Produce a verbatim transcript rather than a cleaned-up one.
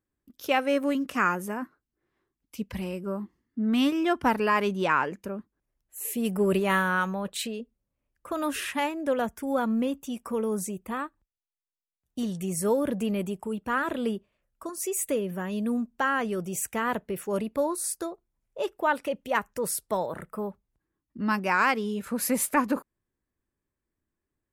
che avevo in casa? Ti prego, meglio parlare di altro. Figuriamoci, conoscendo la tua meticolosità, il disordine di cui parli consisteva in un paio di scarpe fuori posto e qualche piatto sporco. Magari fosse stato